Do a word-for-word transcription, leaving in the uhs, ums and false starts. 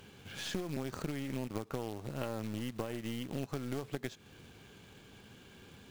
so mooi groei en ontwikkel um, hier by die ongelooflike